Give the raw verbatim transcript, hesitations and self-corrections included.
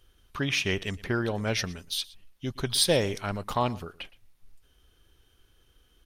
Appreciate imperial measurements. You could say I'm a convert.